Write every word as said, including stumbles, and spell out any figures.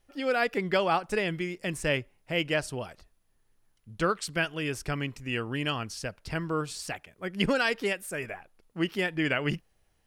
You and I can go out today and be and say, hey, guess what? Dierks Bentley is coming to the arena on September second. Like, you and I can't say that. We can't do that. We